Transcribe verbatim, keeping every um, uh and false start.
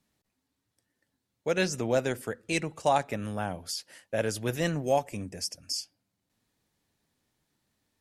What is the weather for eight o'clock in Laos that is within walking distance?